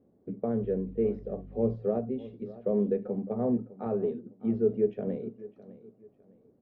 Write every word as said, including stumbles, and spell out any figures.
The pungent taste of horseradish is from the compound allyl isothiocanate.